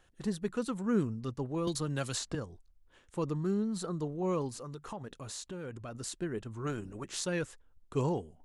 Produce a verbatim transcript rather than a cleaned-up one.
It is because of Rune that the worlds are never still. For the moons and the worlds and the comet are stirred by the spirit of Rune, which saith, Go.